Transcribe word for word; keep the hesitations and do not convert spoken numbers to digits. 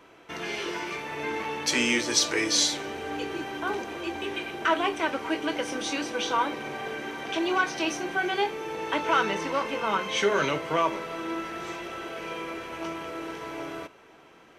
to use this space. Oh, I'd like to have a quick look at some shoes for Sean. Can you watch Jason for a minute? I promise, it won't be long. Sure, no problem.